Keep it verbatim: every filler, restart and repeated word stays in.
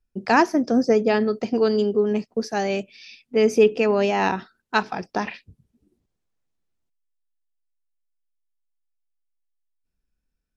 en casa, entonces ya no tengo ninguna excusa de, de decir que voy a, a faltar.